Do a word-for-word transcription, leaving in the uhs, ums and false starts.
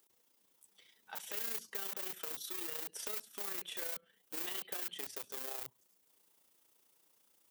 A famous company from Sweden sells furniture in many countries of the world.